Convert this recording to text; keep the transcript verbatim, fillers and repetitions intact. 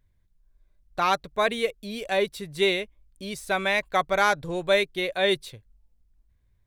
तात्पर्य ई अछि जे ई समय कपड़ा धोबय के अछि।